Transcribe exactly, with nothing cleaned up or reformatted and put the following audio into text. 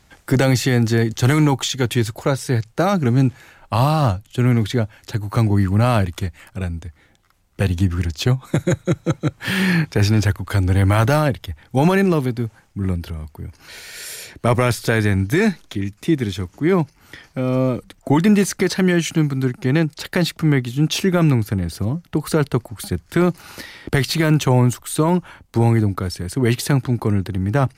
그 당시에 이제 전영록 씨가 뒤에서 코러스 했다 그러면 아 전영록 씨가 작곡한 곡이구나 이렇게 알았는데 베리 기브 그렇죠. 자신의 작곡한 노래마다 이렇게 Woman in Love에도 물론 들어갔고요. 바브라 스트라이샌드 Guilty 들으셨고요. 어, 골든디스크에 참여해주시는 분들께는 착한 식품의 기준 칠감농산에서 똑살떡국 세트, 백 시간 저온 숙성 부엉이 돈가스에서 외식 상품권을 드립니다.